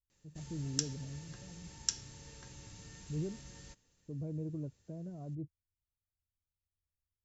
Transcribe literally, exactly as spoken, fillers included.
काफी वियर्ड रहा है। लेकिन तो भाई मेरे को लगता है ना आदित्य